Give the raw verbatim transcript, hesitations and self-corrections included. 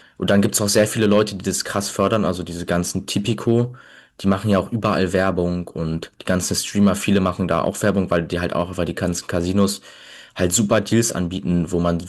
Und dann gibt's auch sehr viele Leute, die das krass fördern, also diese ganzen Tipico, die machen ja auch überall Werbung und die ganzen Streamer, viele machen da auch Werbung, weil die halt auch, weil die ganzen Casinos halt super Deals anbieten, wo man